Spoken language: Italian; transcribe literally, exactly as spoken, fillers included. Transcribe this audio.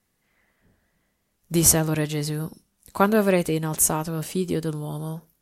Disse allora Gesù: quando avrete innalzato il Figlio dell'uomo,